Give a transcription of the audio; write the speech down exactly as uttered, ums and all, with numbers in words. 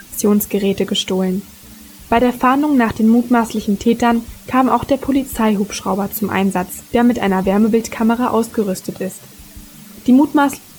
Kommunikationsgeräte gestohlen. Bei der Fahndung nach den mutmaßlichen Tätern kam auch der Polizeihubschrauber zum Einsatz, der mit einer Wärmebildkamera ausgerüstet ist. Die mutmaßlichen